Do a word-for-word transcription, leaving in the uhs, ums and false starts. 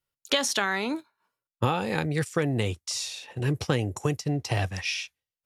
Guest starring. Hi, I'm your friend Nate, and I'm playing Quentin Tavish.